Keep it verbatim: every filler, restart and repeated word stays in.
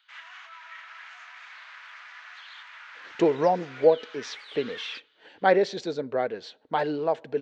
To run what is finished. My dear sisters and brothers, my loved